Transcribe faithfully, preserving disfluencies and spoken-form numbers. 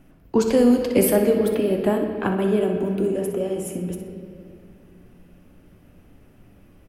Uste dut esaldi guztietan amaieran puntu idaztea ezinbestekoa.